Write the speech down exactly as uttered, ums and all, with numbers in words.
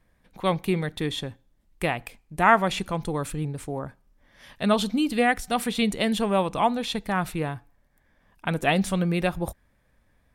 kwam Kim ertussen. Kijk, daar was je kantoorvrienden voor. En als het niet werkt, dan verzint Enzo wel wat anders, zei Kavia. Aan het eind van de middag begon